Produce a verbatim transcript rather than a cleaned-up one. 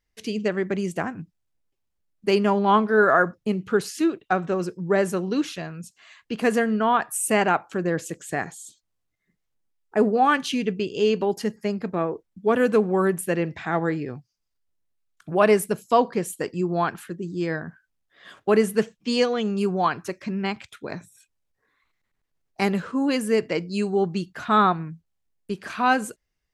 fifteenth, everybody's done. They no longer are in pursuit of those resolutions because they're not set up for their success. I want you to be able to think about, what are the words that empower you? What is the focus that you want for the year? What is the feeling you want to connect with? And who is it that you will become because